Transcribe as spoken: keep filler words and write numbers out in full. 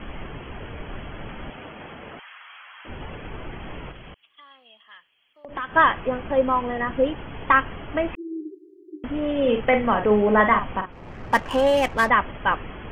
ใช่ค่ะตั๊กอะยังเคยมองเลยนะเฮ้ยตั๊กไม่ใช่ที่เป็นหมอดูระดับแบบประเทศระดับแบบ